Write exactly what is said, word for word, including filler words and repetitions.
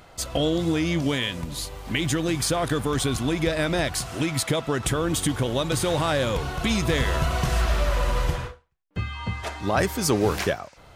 only wins. Major League Soccer versus Liga M X. Leagues Cup returns to Columbus, Ohio. Be there. Life is a workout,